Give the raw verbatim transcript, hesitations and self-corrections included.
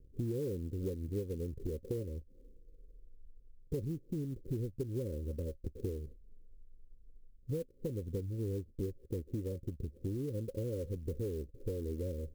he earned when driven into a corner. But he seemed to have been wrong about the crew. That some of them were as brisk as he wanted to see, and all had behaved fairly well.